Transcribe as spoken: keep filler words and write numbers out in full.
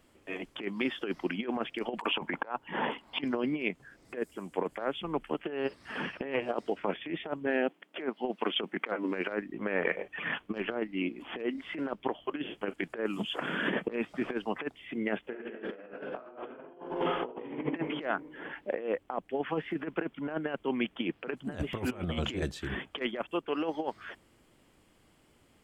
και εμείς στο Υπουργείο μας και εγώ προσωπικά κοινωνεί τέτοιων προτάσεων, οπότε ε, αποφασίσαμε και εγώ προσωπικά με μεγάλη, με μεγάλη θέληση να προχωρήσουμε επιτέλους ε, στη θεσμοθέτηση μιας τέτοια ε, απόφαση δεν πρέπει να είναι ατομική, πρέπει να ναι, είναι συλλογική και γι' αυτό το λόγο